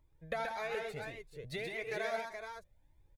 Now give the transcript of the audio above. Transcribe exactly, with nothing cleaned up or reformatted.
अछि जे एकरा